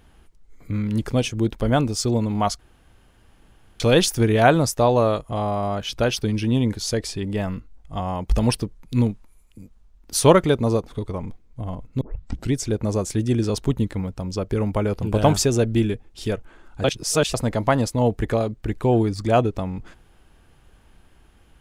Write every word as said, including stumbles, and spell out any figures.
не к ночи будет упомянуто с Илоном Маском. Человечество реально стало а, считать, что engineering is sexy again. А, потому что, ну, сорок лет назад, сколько там, а, ну, тридцать лет назад следили за спутником и там за первым полетом. Да. Потом все забили хер. А частная компания снова приковывает взгляды там